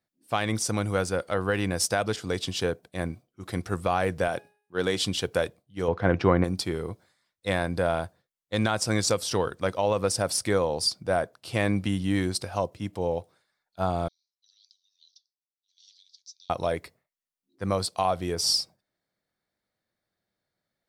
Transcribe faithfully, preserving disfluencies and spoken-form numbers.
finding someone who has a, already an established relationship and who can provide that relationship that you'll kind of join into, and uh, and not selling yourself short. Like, all of us have skills that can be used to help people. Uh, not like the most obvious